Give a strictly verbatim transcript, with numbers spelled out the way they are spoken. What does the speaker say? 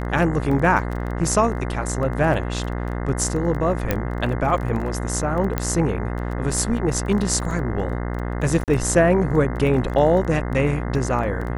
and looking back, he saw that the castle had vanished, but still above him and about him was the sound of singing, of a sweetness indescribable, as if they sang who had gained all that they desired.